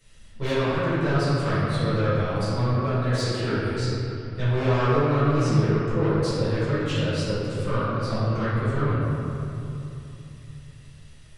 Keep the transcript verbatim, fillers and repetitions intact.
We have a hundred thousand francs or thereabouts among Butner Securities, and we are a little uneasy at reports that have reached us that the firm is on the brink of ruin.